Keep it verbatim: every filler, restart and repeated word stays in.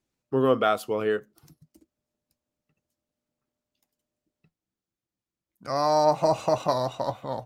We're going basketball here. Oh, ho, ho, ho, ho.